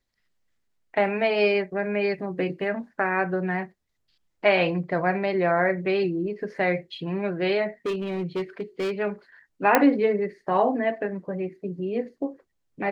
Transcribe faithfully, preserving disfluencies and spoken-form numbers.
É mesmo, é mesmo, bem pensado, né? É, então é melhor ver isso certinho, ver assim, em dias que sejam vários dias de sol, né, para não correr esse risco.